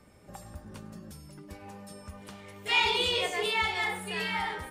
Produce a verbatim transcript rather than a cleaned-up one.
Feliz Dia das Crianças!